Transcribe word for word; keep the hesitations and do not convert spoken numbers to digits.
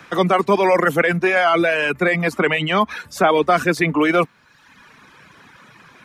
A contar todo lo referente al eh, tren extremeño, sabotajes incluidos.